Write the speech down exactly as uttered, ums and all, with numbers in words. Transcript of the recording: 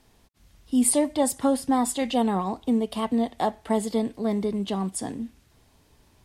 He served as Postmaster General in the cabinet of President Lyndon Johnson.